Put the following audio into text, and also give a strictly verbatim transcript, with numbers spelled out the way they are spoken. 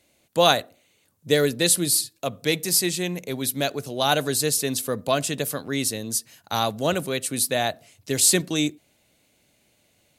But there was this was a big decision. It was met with a lot of resistance for a bunch of different reasons, uh, one of which was that there simply